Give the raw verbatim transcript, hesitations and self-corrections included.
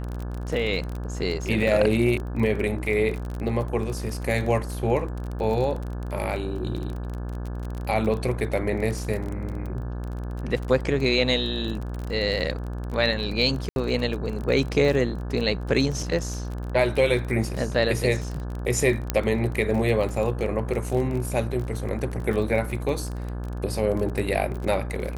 Sí, sí, sí. Y de ahí me brinqué, no me acuerdo si Skyward Sword o al, al otro que también es en... Después creo que viene el... Eh, bueno, en el GameCube viene el Wind Waker, el Twilight Princess. Ah, el Twilight Princess. El Twilight ese, Princess. Ese también quedé muy avanzado, pero no, pero fue un salto impresionante porque los gráficos, pues obviamente ya nada que ver.